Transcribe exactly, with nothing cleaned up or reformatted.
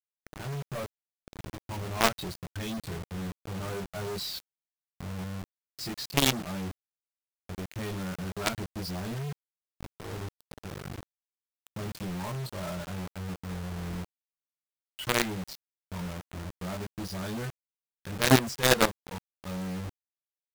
of an artist, a painter. And when I, I was um, sixteen, I became a, a graphic designer. I was uh, twenty-one, so I, I, I um, trained on a graphic designer. And then instead of, of um,